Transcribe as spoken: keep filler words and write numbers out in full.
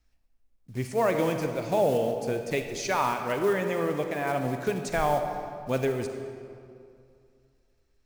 Before I go into the hole to take the shot, right, we were in there, we were looking at them, and we couldn't tell whether it was